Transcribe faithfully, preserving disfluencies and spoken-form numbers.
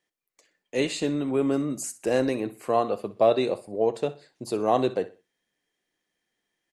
Asian women standing in front of a body of water and surrounded by